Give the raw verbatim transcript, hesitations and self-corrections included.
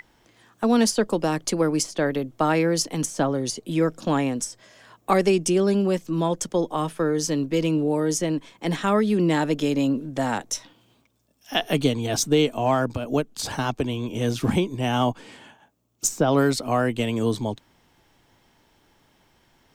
I want to circle back to where we started. Buyers and sellers, your clients. Are they dealing with multiple offers and bidding wars, and, and how are you navigating that? Again, yes, they are, but what's happening is right now, sellers are getting those multiple